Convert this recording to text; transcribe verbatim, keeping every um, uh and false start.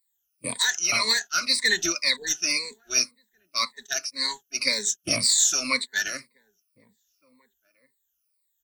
Yeah. I, you know what? I'm just going to do everything with talk to text now because yeah. it's so much better.